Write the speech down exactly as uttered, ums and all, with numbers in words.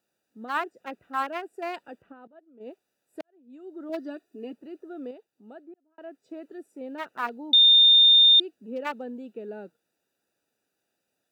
मार्च अठारह सौ अट्ठावन में सर ह्यूग रोजक नेतृत्व में मध्य भारत क्षेत्र सेना आगू घेराबंदी केलक।